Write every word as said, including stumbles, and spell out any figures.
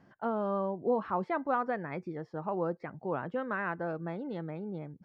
呃，我好像不知道在哪一集的时候我有讲过啦，就是玛雅的每一年每一年